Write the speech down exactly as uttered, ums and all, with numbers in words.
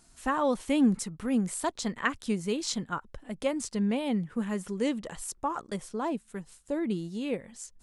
Foul thing to bring such an accusation up against a man who has lived a spotless life for thirty years.